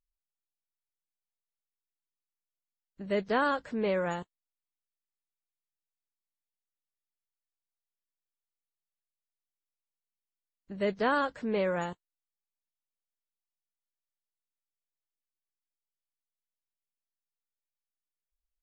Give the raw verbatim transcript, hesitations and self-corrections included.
The Dark Mirror. The Dark Mirror.